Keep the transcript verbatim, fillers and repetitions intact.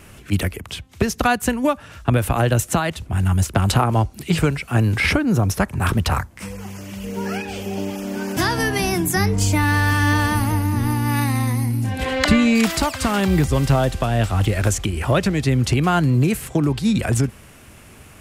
wiedergibt. Bis dreizehn Uhr haben wir für all das Zeit. Mein Name ist Bernd Hamer. Ich wünsche einen schönen Samstagnachmittag. Die Talktime Gesundheit bei Radio R S G. Heute mit dem Thema Nephrologie, also